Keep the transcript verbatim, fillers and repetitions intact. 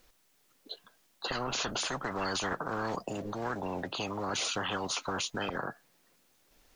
Township Supervisor Earl A. Gordon became Rochester Hills' first mayor.